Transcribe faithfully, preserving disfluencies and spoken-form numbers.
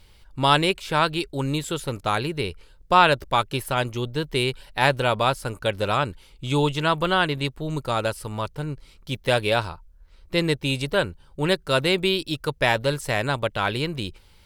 मानेक शॉ गी उन्नी सौ संताली दे भारत-पाकिस्तान जुद्ध ते हैदराबाद संकट दुरान योजना बनाने दी भूमिका दा समर्थन कीता गेआ हा ते नतीजतन, उ'नें कदें बी इक पैदल सैना बटालियन दी